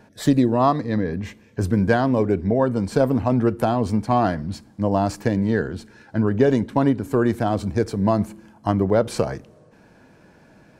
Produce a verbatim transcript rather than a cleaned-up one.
C D ROM image has been downloaded more than seven hundred thousand times in the last ten years, and we're getting twenty to thirty thousand hits a month on the website.